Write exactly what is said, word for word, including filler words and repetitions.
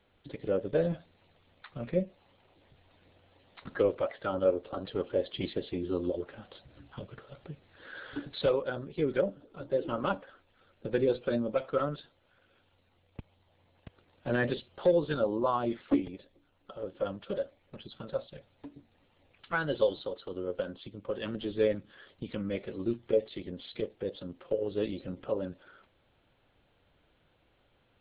Stick it over there. Okay. Go back to down over plan to replace G C S Es with lolcats. How good would that be? So um, here we go. Uh, there's my map. The video's playing in the background. And I just pulls in a live feed of um, Twitter, which is fantastic. And there's all sorts of other events. You can put images in, you can make it loop bits, you can skip bits and pause it, you can pull in